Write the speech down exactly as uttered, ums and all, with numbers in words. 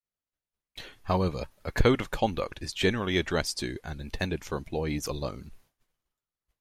However, a code of conduct is generally addressed to and intended for employees alone.